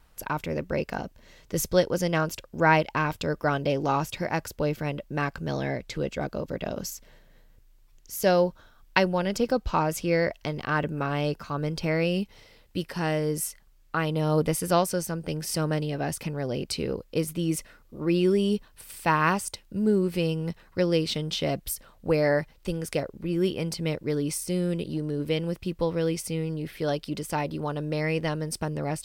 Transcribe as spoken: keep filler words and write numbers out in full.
after the breakup. The split was announced right after Grande lost her ex-boyfriend, Mac Miller, to a drug overdose. So I want to take a pause here and add my commentary, because I know this is also something so many of us can relate to, is these really fast moving relationships where things get really intimate really soon. You move in with people really soon. You feel like you decide you want to marry them and spend the rest